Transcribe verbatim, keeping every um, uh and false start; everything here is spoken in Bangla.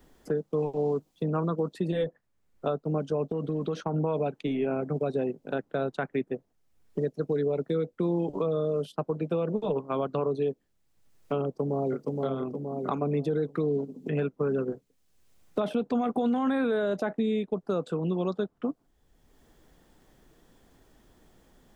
তো চিন্তা ভাবনা করছি যে আহ, তোমার যত দ্রুত সম্ভব আর কি আহ, ঢোকা যায় একটা চাকরিতে। সেক্ষেত্রে পরিবারকেও একটু সাপোর্ট দিতে পারবো, আবার ধরো যে আহ, তোমার তোমার তোমার আমার নিজেরও একটু হেল্প হয়ে যাবে। তো আসলে তোমার কোন ধরনের আহ, চাকরি করতে যাচ্ছ বন্ধু, বলো তো একটু।